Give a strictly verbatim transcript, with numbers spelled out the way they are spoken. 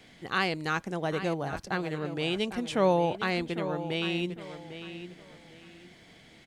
I am not going to let it go left. I'm going to remain in control. I am going to remain